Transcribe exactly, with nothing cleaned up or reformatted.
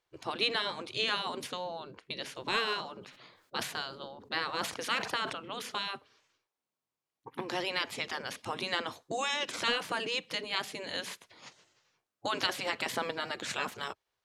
Paulina und ihr und so und wie das so war und was da so, wer was gesagt hat und los war. Und Carina erzählt dann, dass Paulina noch ultra verliebt in Yassin ist und dass sie halt gestern miteinander geschlafen haben.